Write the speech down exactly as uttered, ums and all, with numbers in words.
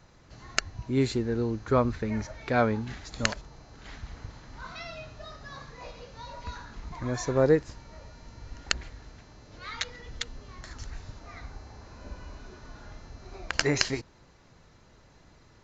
Usually the little drum thing's going, it's not. And that's about it. This thing.